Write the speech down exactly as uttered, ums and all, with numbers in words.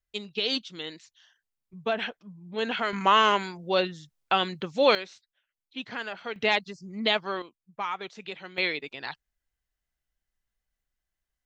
engagements. But h- when her mom was um divorced, she kind of her dad just never bothered to get her married again.